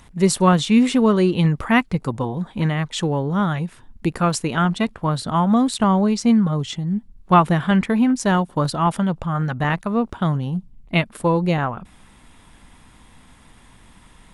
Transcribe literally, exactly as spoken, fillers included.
This was usually impracticable in actual life because the object was almost always in motion, while the hunter himself was often upon the back of a pony at full gallop.